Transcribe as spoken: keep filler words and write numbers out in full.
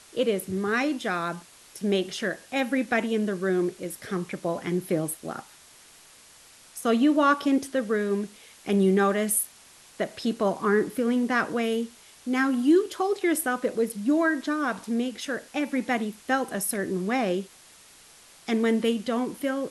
It is my job to make sure everybody in the room is comfortable and feels love. So you walk into the room and you notice that people aren't feeling that way. Now you told yourself it was your job to make sure everybody felt a certain way. And when they don't feel